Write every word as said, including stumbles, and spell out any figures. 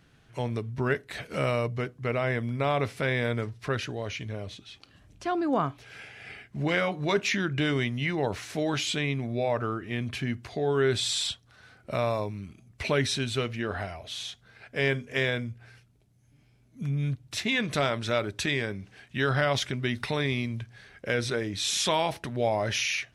on the brick, uh, but but I am not a fan of pressure washing houses. Tell me why. Well, what you're doing, you are forcing water into porous um, places of your house, and and ten times out of ten, your house can be cleaned as a soft wash